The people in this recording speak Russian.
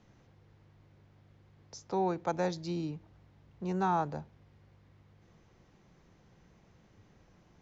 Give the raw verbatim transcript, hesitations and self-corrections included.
стой подожди не надо